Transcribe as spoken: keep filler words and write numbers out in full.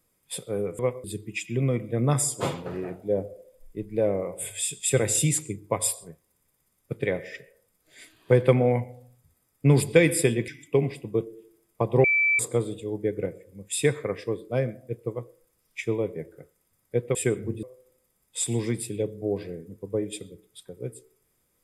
запечатлено для нас с вами, и для, и для всероссийской паствы патриаршей. Поэтому нуждается ли в том, чтобы подробно рассказывать его биографию? Мы все хорошо знаем этого человека. Это все будет служителя Божия, не побоюсь об этом сказать.